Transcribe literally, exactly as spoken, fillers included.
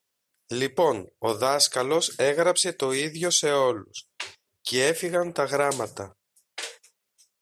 Λοιπόν, ο δάσκαλος έγραψε το ίδιο σε όλους, κι έφυγαν τα γράμματα.